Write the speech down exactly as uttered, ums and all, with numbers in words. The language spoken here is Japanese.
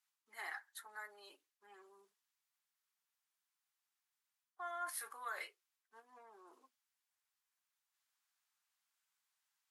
ねそんなに、うん、あーすごい、うん、